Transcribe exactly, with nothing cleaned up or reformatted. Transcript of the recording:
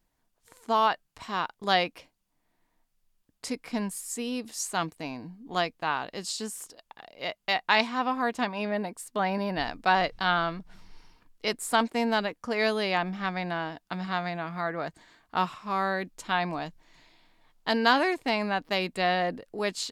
thought pa- like to conceive something like that. It's just it, it, I have a hard time even explaining it, but um it's something that it clearly I'm having a I'm having a hard with a hard time with. Another thing that they did, which